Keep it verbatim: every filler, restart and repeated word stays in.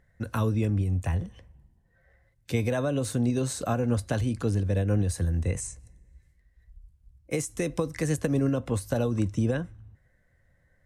audio ambiental que graba los sonidos ahora nostálgicos del verano neozelandés. Este podcast es también una postal auditiva